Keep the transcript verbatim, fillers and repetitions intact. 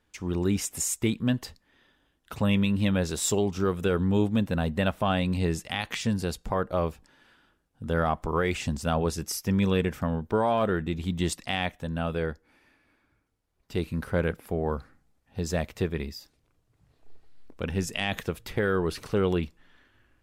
released a statement claiming him as a soldier of their movement and identifying his actions as part of their operations. Now, was it stimulated from abroad, or did he just act and now they're taking credit for his activities? But his act of terror was clearly